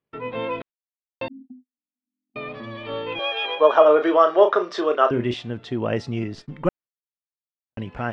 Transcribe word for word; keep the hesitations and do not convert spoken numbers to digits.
Well, hello everyone. Welcome to another edition of Two Ways News. Granny Payne.